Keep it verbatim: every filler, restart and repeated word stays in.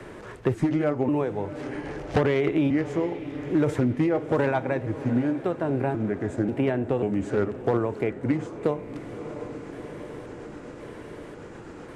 decirle algo nuevo. Por el, y, y eso lo sentía por el agradecimiento tan grande que sentía en todo mi ser por lo que Cristo